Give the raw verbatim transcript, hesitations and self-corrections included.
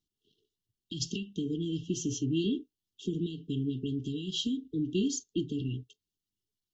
Es tracta d'un edifici civil format per una planta baixa, un pis i terrat.